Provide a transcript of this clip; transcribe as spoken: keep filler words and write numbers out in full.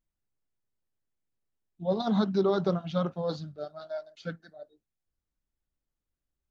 والله لحد دلوقتي انا مش عارف اوازن بامانه، يعني مش هكدب عليك.